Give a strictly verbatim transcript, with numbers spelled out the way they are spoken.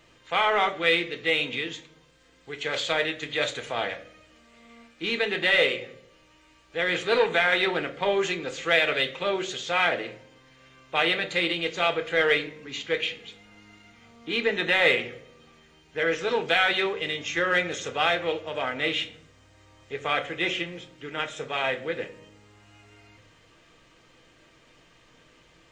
far outweighed the dangers which are cited to justify it. Even today, there is little value in opposing the threat of a closed society by imitating its arbitrary restrictions. Even today, there is little value in ensuring the survival of our nation if our traditions do not survive with it.